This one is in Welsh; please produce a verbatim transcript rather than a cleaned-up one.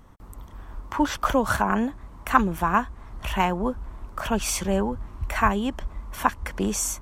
Pwll Crochan, Camfa, Rhew, Croesryw, Caib, Ffacbys,